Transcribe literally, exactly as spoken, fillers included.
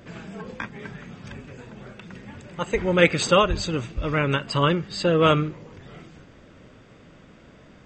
I think we'll make a start. It's sort of around that time. So um,